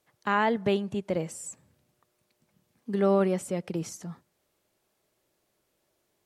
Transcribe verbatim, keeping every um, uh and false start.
al veintitrés. Gloria sea Cristo.